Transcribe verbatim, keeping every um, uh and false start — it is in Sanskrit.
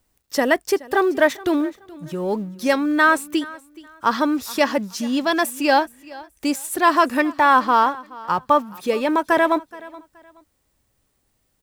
चलच्चित्रं द्रष्टुं योग्यं नास्ति। अहं ह्यः जीवनस्य तिस्रः घण्टाः अपव्ययम् अकरवम्।